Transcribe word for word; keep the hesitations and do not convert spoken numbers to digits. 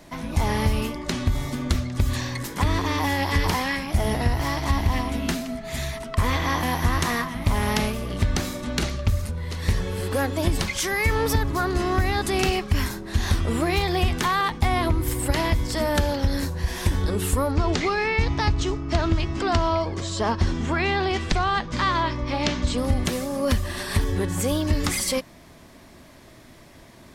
We've got these dreams that run real deep. Really, I am fragile. And from the word that you held me close, I really thought I had you. But demons take